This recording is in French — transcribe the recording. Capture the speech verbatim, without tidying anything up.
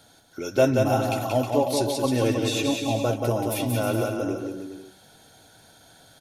Le Danemark remporte cette première édition en battant en finale le